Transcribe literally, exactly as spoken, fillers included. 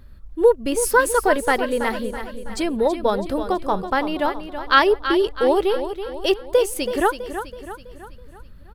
ମୁଁ ବିଶ୍ୱାସ କରିପାରିଲି ନାହିଁ ଯେ ମୋ ବନ୍ଧୁଙ୍କ କମ୍ପାନୀର ଆଇ ପି ଓ ରେ ଏତେ ଶୀଘ୍ର